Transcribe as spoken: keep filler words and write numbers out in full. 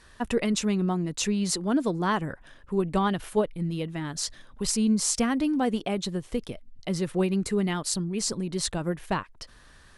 After entering among the trees, one of the latter, who had gone afoot in the advance, was seen standing by the edge of the thicket, as if waiting to announce some recently discovered fact.